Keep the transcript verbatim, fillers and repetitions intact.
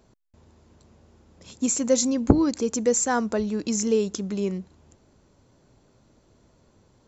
если даже не будет я тебя сам полью из лейки блин